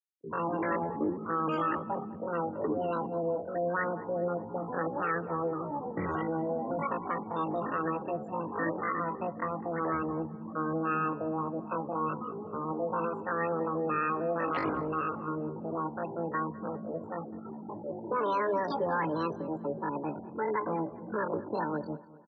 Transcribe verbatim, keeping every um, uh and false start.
And uh, uh, but like we, we, we wanted to make this ourselves, and, and we, we set up uh, this time our first uh, our first policy went on, and, and uh, the, uh, because uh, uh, we got our strong, and then uh, we went on, and, uh, and we got a fourteen bar policy. So, Johnny, I don't know if you already answered this, I'm sorry, but what about the pound pill, which is